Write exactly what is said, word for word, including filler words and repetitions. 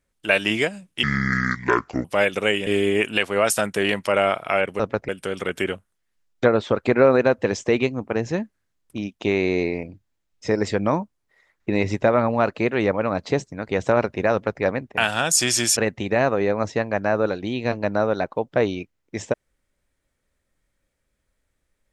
la Liga y la Copa del Rey. Eh, le fue bastante bien para haber Ah, espérate. vuelto del retiro. Claro, su arquero era Ter Stegen, me parece, y que se lesionó y necesitaban a un arquero y llamaron a Chesney, ¿no? Que ya estaba retirado prácticamente. Ajá, sí, sí, sí. Retirado y aún así han ganado la liga, han ganado la copa y está